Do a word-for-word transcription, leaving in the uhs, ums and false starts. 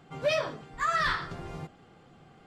Boom! Ah!